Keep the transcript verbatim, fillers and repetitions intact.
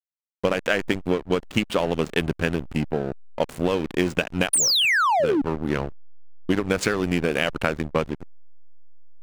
But I, I think what, what keeps all of us independent people afloat is that network. That we're, you know, we don't necessarily need an advertising budget